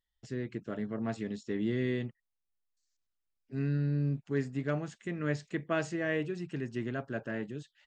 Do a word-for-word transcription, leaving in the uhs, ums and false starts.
de que toda la información esté bien. Mm, pues digamos que no es que pase a ellos y que les llegue la plata a ellos,